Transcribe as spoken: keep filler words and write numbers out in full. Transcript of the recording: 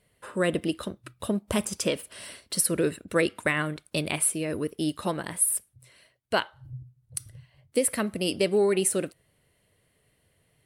incredibly comp- competitive to sort of break ground in S E O with e-commerce. But this company, they've already sort of